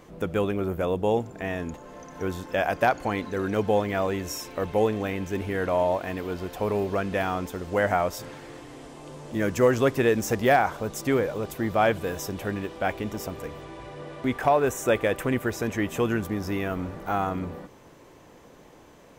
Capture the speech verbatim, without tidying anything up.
The building was available, and it was at that point there were no bowling alleys or bowling lanes in here at all, and it was a total rundown sort of warehouse. You know, George looked at it and said, yeah, let's do it. Let's revive this and turn it back into something. We call this like a twenty-first century children's museum. Um,